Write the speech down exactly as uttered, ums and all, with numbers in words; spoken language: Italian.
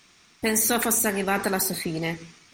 Pensò fosse arrivata la sua fine.